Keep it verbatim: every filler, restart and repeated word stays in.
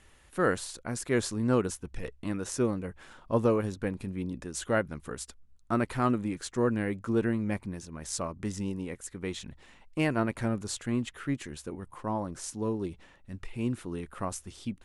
First, I scarcely noticed the pit and the cylinder, although it has been convenient to describe them first, on account of the extraordinary glittering mechanism I saw busy in the excavation, and on account of the strange creatures that were crawling slowly and painfully across the heaped